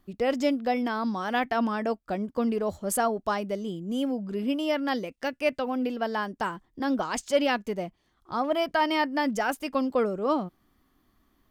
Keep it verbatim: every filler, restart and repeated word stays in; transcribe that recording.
ಡಿಟರ್ಜೆಂಟ್‌ಗಳ್ನ ಮಾರಾಟ ಮಾಡೋಕ್ ಕಂಡ್ಕೊಂಡಿರೋ ಹೊಸ ಉಪಾಯ್ದಲ್ಲಿ ನೀವು ಗೃಹಿಣಿಯರ್ನ ಲೆಕ್ಕಕ್ಕೇ ತಗೊಂಡಿಲ್ವಲ ಅಂತ ನಂಗ್ ಆಶ್ಚರ್ಯ ಆಗ್ತಿದೆ. ಅವ್ರೇ ತಾನೇ ಅದ್ನ ಜಾಸ್ತಿ ಕೊಂಡ್ಕೊಳೋರು!